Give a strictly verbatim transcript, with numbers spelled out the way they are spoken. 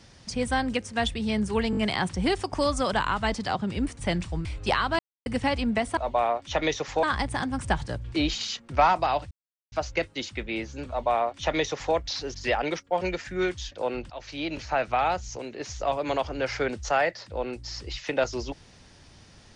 Tesern gibt zum Beispiel hier in Solingen Erste-Hilfe-Kurse oder arbeitet auch im Impfzentrum. Die Arbeit gefällt ihm besser, aber ich habe mich sofort, als er anfangs dachte. Ich war aber auch etwas skeptisch gewesen, aber ich habe mich sofort sehr angesprochen gefühlt und auf jeden Fall war es und ist auch immer noch eine schöne Zeit und ich finde das so super.